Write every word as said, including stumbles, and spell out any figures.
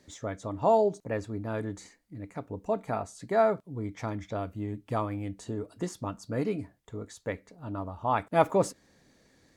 interest rates on hold. But as we noted in a couple of podcasts ago, we changed our view going into this month's meeting to expect another hike. Now, of course,